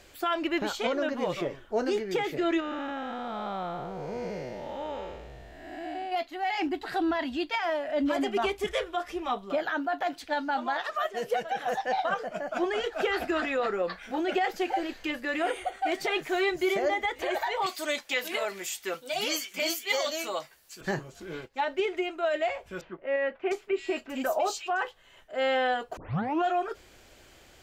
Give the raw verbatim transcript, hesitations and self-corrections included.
Sam gibi bir ha, şey mi gibi bu? Bir şey. Onun İlk gibi kez bir şey. görüyorum. Getirivereyim bir tıkım var yedi. Hadi bir bak. Getir de bir bakayım abla. Gel ambardan çıkarmam var. Bak bunu ilk kez görüyorum. Bunu gerçekten ilk kez görüyorum. Geçen köyün birinde Sen... de tesbih otunu ilk kez görmüştüm. Ne? Tesbih otu. Yani bildiğim böyle tesbih, e, tesbih şeklinde tesbih ot şekli. var. E, kurular onu